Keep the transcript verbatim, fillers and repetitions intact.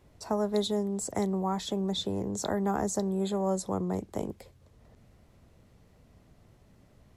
televisions, and washing machines are not as unusual as one might think.